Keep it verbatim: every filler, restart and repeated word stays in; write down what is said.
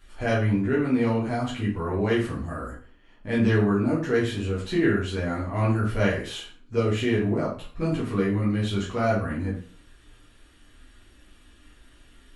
having driven the old housekeeper away from her, and there were no traces of tears then on her face, though she had wept plentifully when Missus Clavering had